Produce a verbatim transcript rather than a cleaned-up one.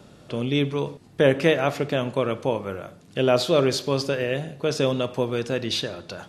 Un libro Perché Africa è ancora povera e la sua risposta è: questa è una povertà di scelta.